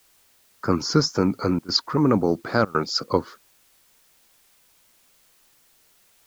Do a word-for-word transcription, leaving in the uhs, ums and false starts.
Consistent undiscriminable patterns of